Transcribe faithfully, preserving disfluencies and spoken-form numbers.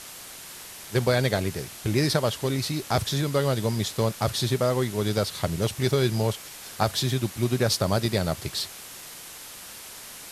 δεν μπορεί να είναι καλύτερη. Πλήρης απασχόληση, αύξηση των πραγματικών μισθών, αύξηση παραγωγικότητας, χαμηλός πληθωρισμός, αύξηση του πλούτου και ασταμάτητη ανάπτυξη.